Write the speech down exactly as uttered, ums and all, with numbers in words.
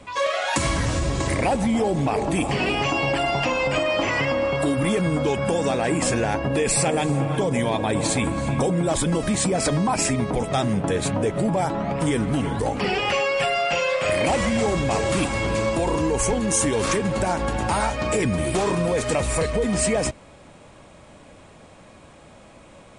Radio Martí. Cubriendo toda la isla de San Antonio a Maicí, con las noticias más importantes de Cuba y el mundo. Radio Martí, por los once ochenta A M, por nuestras frecuencias